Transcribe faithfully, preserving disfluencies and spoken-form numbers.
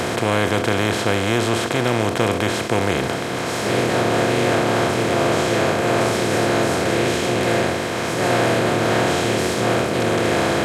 Tu hai la delisa Iesus, che la mutar dispomina. Ave Maria, Maria,